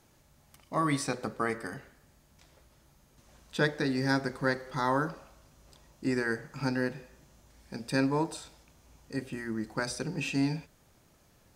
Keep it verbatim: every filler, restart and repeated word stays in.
or reset the breaker. Check that you have the correct power, either one hundred ten volts if you requested a machine,